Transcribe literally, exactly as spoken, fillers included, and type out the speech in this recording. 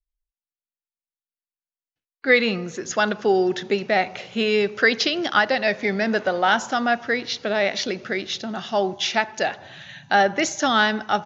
Greetings, it's wonderful to be back here preaching. I don't know if you remember the last time I preached, but I actually preached on a whole chapter. Uh, this time I've